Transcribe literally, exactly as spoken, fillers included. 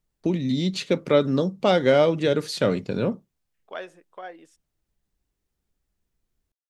política para não pagar o diário oficial, entendeu? Quais, quais